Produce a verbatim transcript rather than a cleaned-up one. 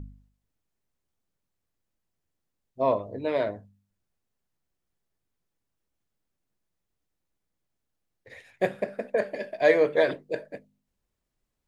اه انما. ايوه فعلا.